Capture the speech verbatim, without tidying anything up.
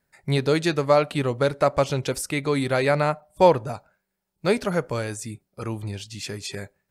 Nie dojdzie do walki Roberta Parzęczewskiego i Ryana Forda. No i trochę poezji również dzisiaj się